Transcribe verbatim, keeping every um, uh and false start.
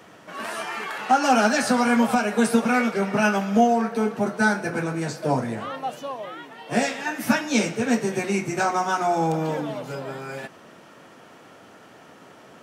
Allora, adesso vorremmo fare questo brano che è un brano molto importante per la mia storia. Eh, non fa niente, mettete lì, ti dà una mano...